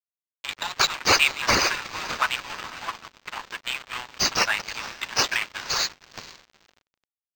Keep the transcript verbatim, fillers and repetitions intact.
Also, C B Silver Honeymoon, one of the New York Society of Illustrators.